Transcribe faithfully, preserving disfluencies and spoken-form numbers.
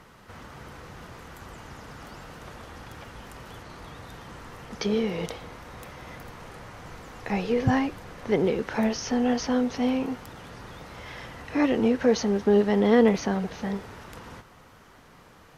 Dude, are you like the new person or something? I heard a new person was moving in or something.